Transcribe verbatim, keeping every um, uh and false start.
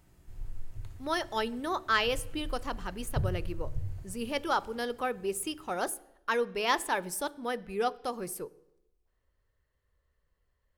মই অন্য I S P ৰ কথা ভাবি চাব লাগিব যিহেতু আপোনালোকৰ বেছি খৰচ আৰু বেয়া ছাৰ্ভিছত মই বিৰক্ত হৈছোঁ।